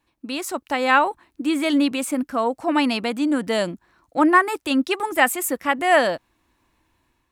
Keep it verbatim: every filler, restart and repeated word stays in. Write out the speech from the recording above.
बे सप्तायाव डिजेलनि बेसेनखौ खमायनाय बायदि नुदों। अन्नानै टेंकि बुंजासे सोखादो।